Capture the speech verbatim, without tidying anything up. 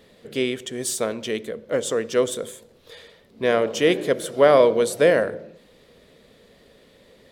gave to his son Jacob, uh, sorry, Joseph. Now Jacob's well was there.